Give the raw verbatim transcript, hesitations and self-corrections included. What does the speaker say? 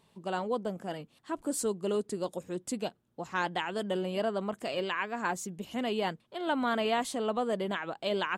ogolaan waddankani habka soo galootiga qaxootiga. waxaa dhacdo dhalinyarada marka ay lacagahaasi bixinayaan in lamaanayaasha labada dhinacba ay lacag